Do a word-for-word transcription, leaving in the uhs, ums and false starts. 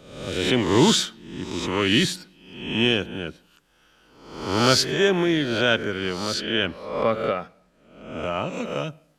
Рус? Ист? Нет, нет. В Москве мы их заперли, в Москве. Пока. Да, пока.